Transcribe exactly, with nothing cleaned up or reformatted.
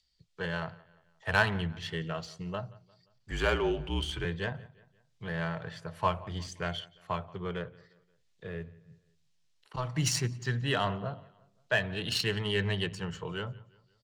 veya herhangi bir şeyle aslında güzel olduğu sürece veya, işte, farklı hisler, farklı, böyle, eee, farklı hissettirdiği anda bence işlevini yerine getirmiş oluyor.